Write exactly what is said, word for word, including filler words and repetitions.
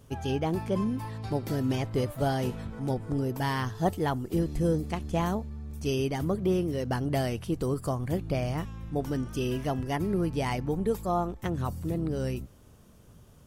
Chị đáng kính, một người mẹ tuyệt vời, một người bà hết lòng yêu thương các cháu. Chị đã mất đi người bạn đời khi tuổi còn rất trẻ. Một mình chị gồng gánh nuôi dạy bốn đứa con ăn học nên người.